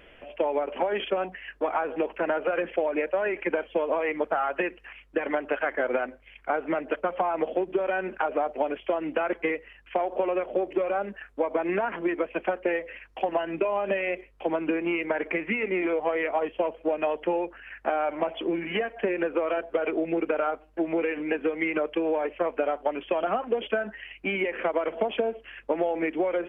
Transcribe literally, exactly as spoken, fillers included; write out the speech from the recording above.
دستاوردهایشان و از نقطه نظر فعالیت‌هایی که در سالهای متعدد در منطقه کردند. از منطقه فهم خوب دارند، از افغانستان درک فوق‌العاده خوب دارند و به نحوی به صفت قماندان قماندانی مرکزی نیروهای آیساف و ناتو مسئولیت نظارت بر امور در امور نظامی ناتو و آیساف در افغانستان هم داشتند. این یک خبر خوش است و ما امیدوار